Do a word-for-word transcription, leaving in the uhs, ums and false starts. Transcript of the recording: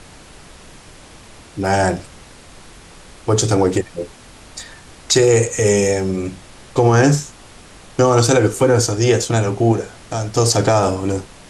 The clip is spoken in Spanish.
Mal. Pocho está en cualquier. Che, eh, ¿cómo es? No, no sé lo que fueron esos días, una locura. Estaban todos sacados, boludo.